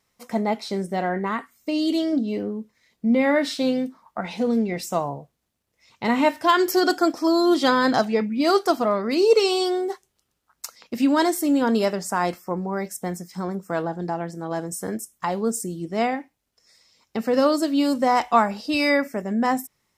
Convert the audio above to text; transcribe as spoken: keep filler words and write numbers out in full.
connections that are not feeding you, nourishing, or healing your soul. And I have come to the conclusion of your beautiful reading. If you want to see me on the other side for more expensive healing for eleven dollars and eleven cents, I will see you there. And for those of you that are here for the mess,